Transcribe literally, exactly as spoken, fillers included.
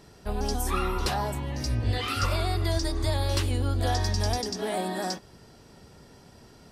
And at the end of the day, you got the nerve to bring up